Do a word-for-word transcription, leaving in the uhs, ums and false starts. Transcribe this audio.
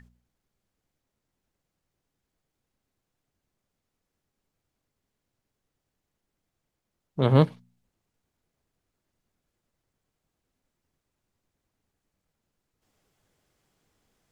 Mhm.